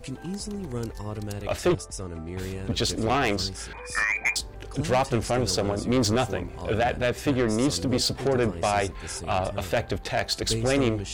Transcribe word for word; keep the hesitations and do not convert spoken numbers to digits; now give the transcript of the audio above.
You can easily run automatic tests on a myriad of just lines dropped in front of someone means nothing. That that figure needs to be supported by uh, effective text explaining